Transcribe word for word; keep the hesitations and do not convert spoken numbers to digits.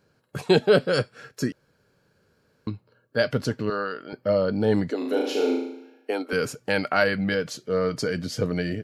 to that particular uh, naming convention in this. And I admit uh, to Agent seventy